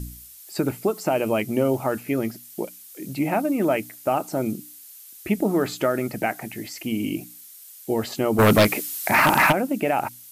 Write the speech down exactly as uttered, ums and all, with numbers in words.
So the flip side of like no hard feelings, what, do you have any like thoughts on people who are starting to backcountry ski or snowboard? Like how, how do they get out?